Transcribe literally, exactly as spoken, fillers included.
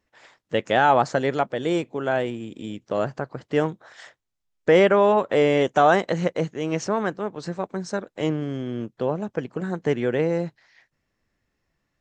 de que ah, va a salir la película y, y toda esta cuestión. Pero eh, estaba en, es- es- en ese momento me puse fue a pensar en todas las películas anteriores